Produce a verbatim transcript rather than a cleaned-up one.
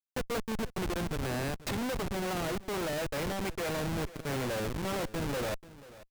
சின்ன பசங்களா ஐபோன்ல டைனாமிக் வேலைன்னு வச்சுக்கோங்களேன், என்ன வச்சுங்களா